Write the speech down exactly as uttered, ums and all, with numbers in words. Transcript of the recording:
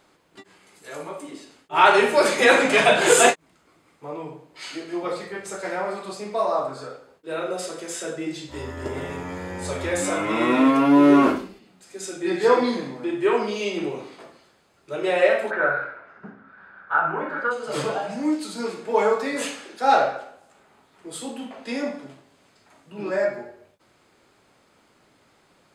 É uma pista. Ah, nem fodendo, cara. Manu, eu, eu achei que ia te sacanear, mas eu tô sem palavras já. Mulherada só quer saber de beber, só quer saber... Só quer saber beber de... é o mínimo. Beber é o mínimo. Na minha época... Há muitos anos atrás. Muitos anos. Pô, eu tenho... Cara, eu sou do tempo do Lego.